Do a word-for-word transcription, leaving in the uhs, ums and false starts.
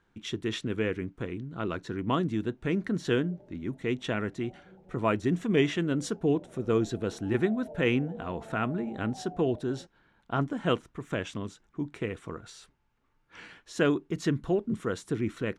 Each edition of Airing Pain, I like to remind you that Pain Concern, the U K charity, provides information and support for those of us living with pain, our family and supporters, and the health professionals who care for us. So it's important for us to reflect